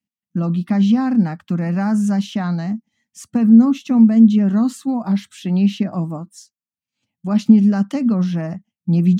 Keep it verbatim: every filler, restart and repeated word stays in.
Logika ziarna, które raz zasiane, z pewnością będzie rosło, aż przyniesie owoc. Właśnie dlatego, że nie widzimy